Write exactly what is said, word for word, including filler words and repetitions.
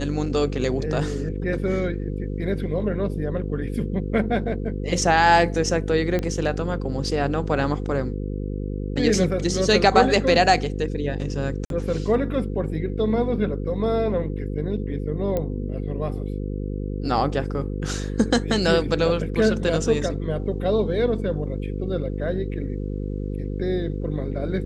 el mundo que le gusta. Eh, es que eso tiene su nombre, ¿no? Se llama alcoholismo. Exacto, exacto. Yo creo que se la toma como sea, ¿no? Para más por... Sí, yo sí, los, yo sí soy capaz de esperar a que esté fría, exacto. Los alcohólicos, por seguir tomando, se la toman aunque esté en el piso, ¿no? A sorbazos. No, qué asco. Sí, no, sí, pero por, por suerte no soy así. Me ha tocado ver, o sea, borrachitos de la calle que le, gente por maldad les